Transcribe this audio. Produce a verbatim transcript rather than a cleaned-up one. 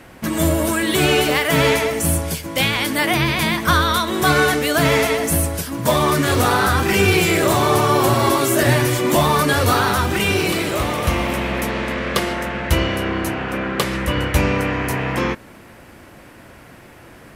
Mulieres, tenere amabiles, bona labriose, bona labrio.